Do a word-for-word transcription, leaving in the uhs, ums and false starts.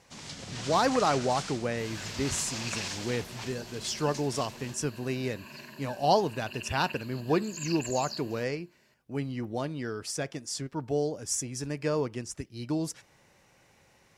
Why would I walk away this season with the, the struggles offensively and, you know, all of that that's happened? I mean, wouldn't you have walked away when you won your second Super Bowl a season ago against the Eagles?